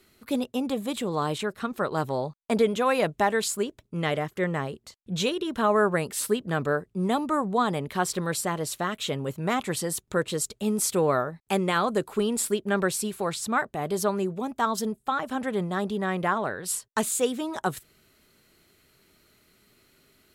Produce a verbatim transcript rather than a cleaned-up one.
You can individualize your comfort level and enjoy a better sleep night after night. J D Power ranks Sleep Number number one in customer satisfaction with mattresses purchased in-store. And now the Queen Sleep Number C four Smart Bed is only one thousand five hundred ninety-nine dollars, a saving of